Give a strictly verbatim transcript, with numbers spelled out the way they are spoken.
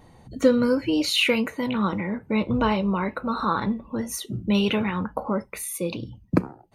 The movie "Strength and Honor", written by Mark Mahan, was made around Cork City.